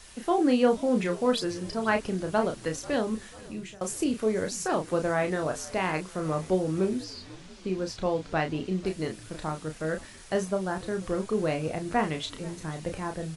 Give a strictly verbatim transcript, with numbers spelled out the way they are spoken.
If only you'll hold your horses until I can develop this film, you shall see for yourself whether I know a stag from a bull moose," he was told by the indignant photographer, as the latter broke away and vanished inside the cabin.